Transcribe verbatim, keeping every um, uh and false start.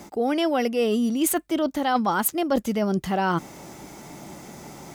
ಕೋಣೆ ಒಳ್ಗೆ ಇಲಿ ಸತ್ತಿರೋ ಥರ ವಾಸ್ನೆ ಬರ್ತಿದೆ ಒಂಥರ.